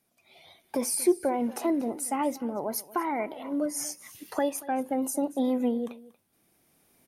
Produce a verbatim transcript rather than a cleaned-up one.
The superintendent Sizemore was fired and was replaced by Vincent E. Reed.